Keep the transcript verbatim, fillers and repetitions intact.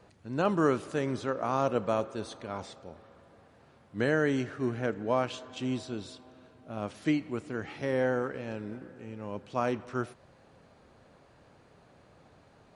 A number of things are odd about this gospel. Mary, who had washed Jesus' uh, feet with her hair and, you know, applied perfume,